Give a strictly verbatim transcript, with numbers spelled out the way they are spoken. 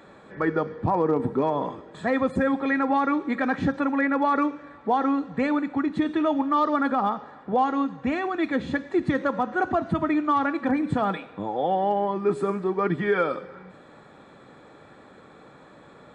by the power of God. దైవ సేవకులైన వారు ఇక నక్షత్రములైన వారు వారు దేవుని కుడి చేతిలో ఉన్నారు అనగా వారు దేవుని యొక్క శక్తి చేత భద్రపరచబడి ఉన్నారని గ్రహించాలి. All the sons of God here